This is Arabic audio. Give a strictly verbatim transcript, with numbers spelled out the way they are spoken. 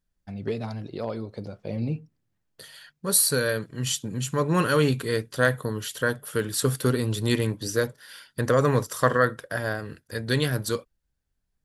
يعني بعيد عن الاي اي وكده، فاهمني؟ بص، آه، مش مش مضمون قوي تراك ومش تراك في السوفت وير انجينيرنج بالذات. انت بعد ما تتخرج آم، الدنيا هتزق